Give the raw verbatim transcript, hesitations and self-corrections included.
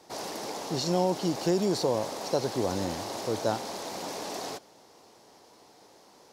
石の大きい渓流走をした時はね、こういった